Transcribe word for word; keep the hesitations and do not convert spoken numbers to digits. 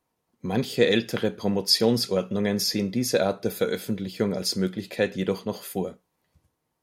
Manche ältere Promotionsordnungen sehen diese Art der Veröffentlichung als Möglichkeit jedoch noch vor.